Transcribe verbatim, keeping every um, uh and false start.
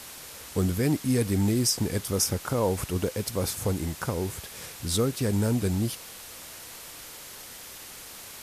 Und wenn ihr dem Nächsten etwas verkauft oder etwas von ihm kauft, sollt ihr einander nicht